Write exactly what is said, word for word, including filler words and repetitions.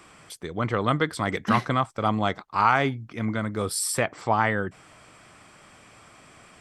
the Winter Olympics, and I get drunk enough that I'm like, I am going to go set fire